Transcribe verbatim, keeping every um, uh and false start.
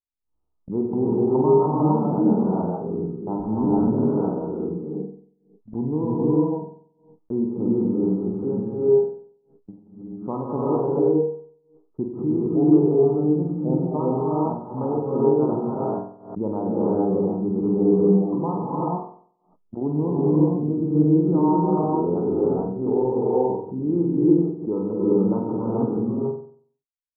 Ve bu bunu eğitimci şu ana kadar kötü olmayanın ondan atmaya çalışarak genelde geliyor ama bunu bir anlamda yani o büyük büyük görme görülen